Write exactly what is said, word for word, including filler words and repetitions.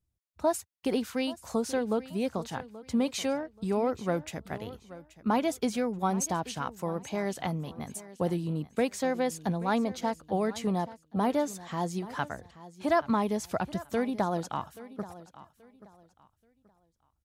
Plus, get a free closer look vehicle check to make sure you're road trip ready. Midas is your one-stop shop for repairs and maintenance. Whether you need brake service, an alignment check, or tune-up, Midas has you covered. Hit up Midas for up to thirty dollars off.